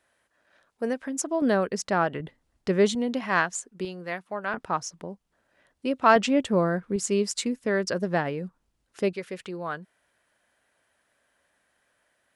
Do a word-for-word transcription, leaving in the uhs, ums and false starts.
When the principal note is dotted, division into halves being therefore not possible, the appoggiatura receives two-thirds of the value, figure fifty-one,